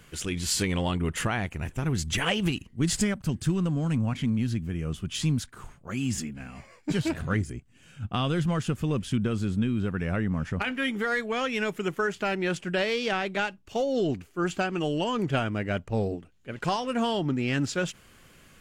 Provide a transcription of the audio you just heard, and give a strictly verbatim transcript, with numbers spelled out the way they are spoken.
just singing along to a track, and I thought it was jivey. We'd stay up till two in the morning watching music videos, which seems crazy now. Just crazy. Uh, there's Marshall Phillips, who does his news every day. How are you, Marshall? I'm doing very well. You know, for the first time yesterday, I got polled. First time in a long time I got polled. Got a call at home in the ancestral